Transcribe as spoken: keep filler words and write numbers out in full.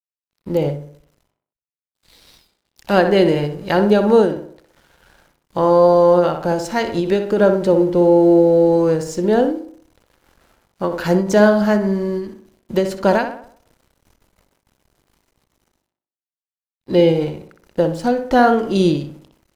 네. 아, 네네. 양념은, 어, 아까 살 이백 그램 정도였으면, 어, 간장 한 네 숟가락? 네. 그 다음 설탕 이.